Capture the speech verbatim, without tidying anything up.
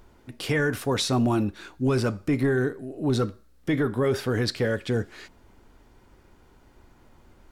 cared for someone was a bigger was a bigger growth for his character.